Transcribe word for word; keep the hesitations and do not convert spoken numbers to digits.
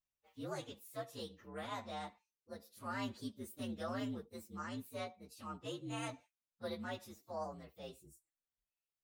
I feel like it's such a grab at, let's try and keep this thing going with this mindset that Sean Payton had, but it might just fall in their faces.